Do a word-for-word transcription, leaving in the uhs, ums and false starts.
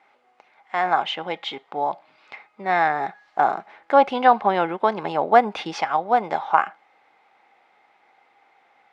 安安老师会直播。那呃，各位听众朋友，如果你们有问题想要问的话，